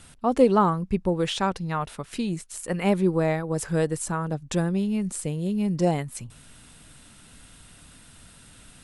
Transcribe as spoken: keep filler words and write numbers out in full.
All day long, people were shouting out for feasts, and everywhere was heard the sound of drumming and singing and dancing.